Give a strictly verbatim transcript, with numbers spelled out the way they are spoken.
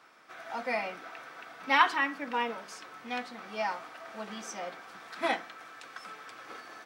Okay. Now time for vitals. Now time, yeah, what he said.